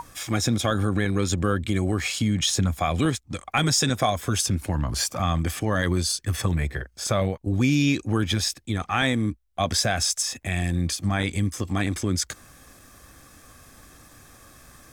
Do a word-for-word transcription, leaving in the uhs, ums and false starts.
My cinematographer, Rand Rosenberg, you know, we're huge cinephiles. We're, I'm a cinephile first and foremost, um, before I was a filmmaker. So we were just, you know, I'm obsessed, and my influ- my influence